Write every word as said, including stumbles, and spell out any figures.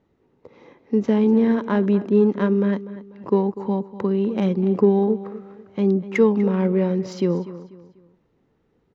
Zainal Abidin Ahmad, Goh Koh Pui and Goh and Jo Marion Seow.